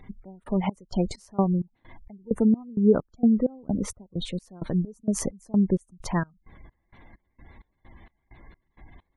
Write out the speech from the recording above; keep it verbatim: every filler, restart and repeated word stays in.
therefore hesitate to sell me, and with the money you obtain go and establish yourself in business in some distant town.